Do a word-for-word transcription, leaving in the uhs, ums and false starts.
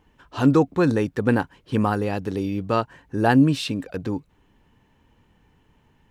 ꯍꯟꯗꯣꯛꯄ ꯂꯩꯇꯕꯅ ꯍꯤꯃꯥꯂꯌꯥꯗ ꯂꯩꯔꯤꯕ ꯂꯥꯟꯃꯤꯁꯤꯡ ꯑꯗꯨ